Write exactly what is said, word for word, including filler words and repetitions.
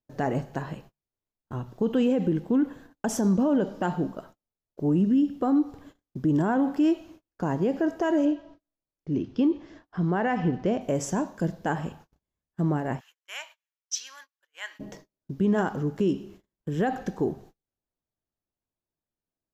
रहता है। आपको तो यह बिल्कुल असंभव लगता होगा, कोई भी पंप बिना रुके कार्य करता रहे, लेकिन हमारा हृदय ऐसा करता है। हमारा हृदय जीवन पर्यंत बिना रुके रक्त को